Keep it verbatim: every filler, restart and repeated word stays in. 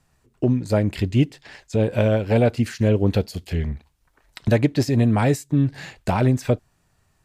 um seinen Kredit äh, relativ schnell runterzutilgen. Da gibt es in den meisten Darlehensverträgen